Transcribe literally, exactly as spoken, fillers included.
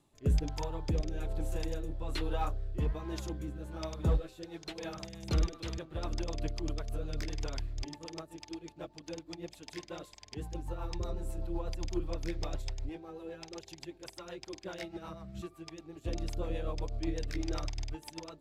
Jestem porobiony jak w tym serialu Pazura. Jebany show biznes na ogrodach się nie buja. Znamy trochę prawdy o tych kurwach celebrytach, informacji, których na pudelku nie przeczytasz. Jestem załamany sytuacją, kurwa wybacz. Nie ma lojalności, gdzie kasa i kokaina. Wszyscy w jednym rzędzie, stoję obok, piję drina. Wysyła